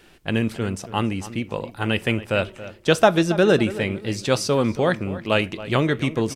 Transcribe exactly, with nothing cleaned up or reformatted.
an influence on these people. And I think that just that visibility thing is just so important. Like, younger people